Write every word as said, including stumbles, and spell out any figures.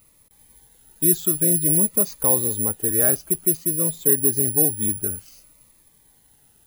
Isso vem de muitas causas materiais que precisam ser desenvolvidas.